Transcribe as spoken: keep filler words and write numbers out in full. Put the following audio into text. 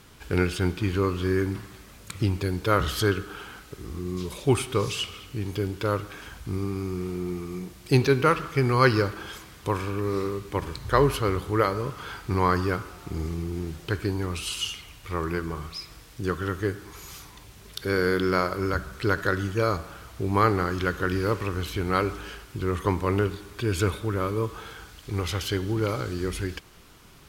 en el sentido de intentar ser um, justos, intentar, um, intentar que no haya, por, por causa del jurado, no haya um, pequeños problemas. Yo creo que eh, la, la, la calidad humana y la calidad profesional de los componentes del jurado nos asegura, y yo soy